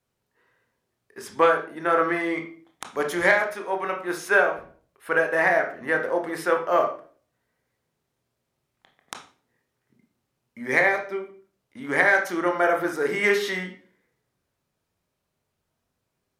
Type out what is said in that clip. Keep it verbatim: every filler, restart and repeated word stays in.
It's, but, you know what I mean? But you have to open up yourself for that to happen. You have to open yourself up. You have to. You have to. It don't matter if it's a he or she.